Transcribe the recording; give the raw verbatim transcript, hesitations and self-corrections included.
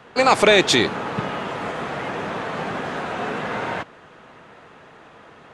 Ali na frente.